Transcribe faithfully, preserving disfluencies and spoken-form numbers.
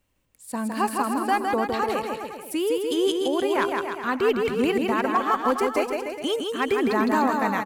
ᱥᱟᱸᱜᱷᱟ ᱥᱟᱹᱢᱩᱫᱟᱱ ᱴᱚᱴᱷᱟᱨᱮ ᱥᱤ E O ᱨᱮᱭᱟᱜ ᱟᱹᱰᱤ ᱰᱷᱮᱨ ᱫᱟᱨᱢᱟᱦᱟ ᱚᱡᱮᱛᱮ ᱤᱧ ᱟᱹᱰᱤᱧ ᱨᱟᱸᱜᱟᱣ ᱟᱠᱟᱱᱟ ᱾